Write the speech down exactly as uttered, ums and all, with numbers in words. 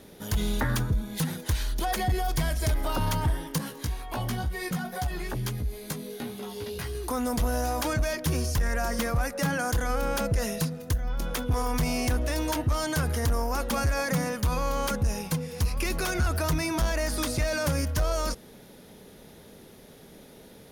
Tú eres lo que hace falta para una vida feliz. Cuando pueda volver quisiera llevarte a Los Roques. Mami, yo tengo un pana que no va a cuadrar el bote, que conozca mi madre, su cielo y todo.